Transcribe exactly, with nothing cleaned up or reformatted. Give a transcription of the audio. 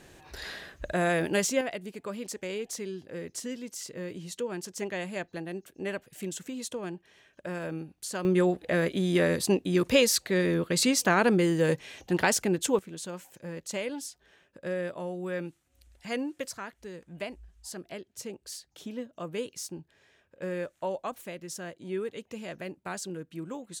Når jeg siger, at vi kan gå helt tilbage til øh, tidligt øh, i historien, så tænker jeg her blandt andet netop filosofihistorien, øh, som jo øh, i, øh, sådan, i europæisk øh, regi starter med øh, den græske naturfilosof øh, Thales, øh, og øh, han betragtede vand som altings kilde og væsen, øh, og opfattede sig i øvrigt ikke det her vand bare som noget biologisk,